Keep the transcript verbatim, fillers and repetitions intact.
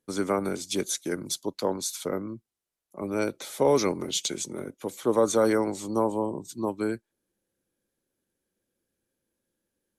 związywane z dzieckiem, z potomstwem, one tworzą mężczyznę, wprowadzają w, nowo, w nowy